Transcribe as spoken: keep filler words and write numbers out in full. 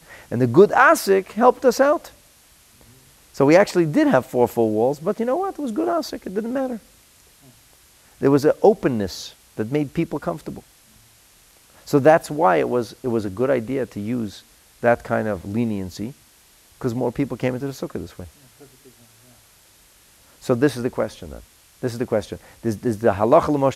And the good asik helped us out. So we actually did have four full walls, but you know what? It was good asik. It didn't matter. There was an openness that made people comfortable. So that's why it was, it was a good idea to use that kind of leniency, because more people came into the sukkah this way. Yeah, yeah. So this is the question then. This is the question. Does, does the halacha l'moshe